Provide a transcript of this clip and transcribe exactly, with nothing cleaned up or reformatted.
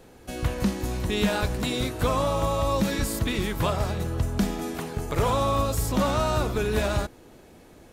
як ніколи співай, прославляй.